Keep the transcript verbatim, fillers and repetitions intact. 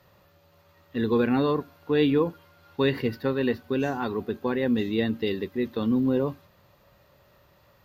El gobernador Cuello fue gestor de la Escuela Agropecuaria mediante el Decreto No.